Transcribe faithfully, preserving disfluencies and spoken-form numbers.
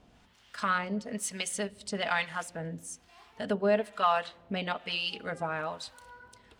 kind and submissive to their own husbands, that the word of God may not be reviled.